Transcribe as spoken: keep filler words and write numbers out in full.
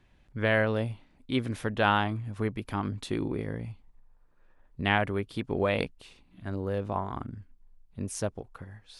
Verily, even for dying have we become too weary. Now do we keep awake and live on in sepulchres.